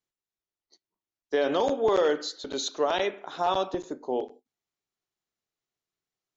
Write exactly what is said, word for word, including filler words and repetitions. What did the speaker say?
There are no words to describe how difficult.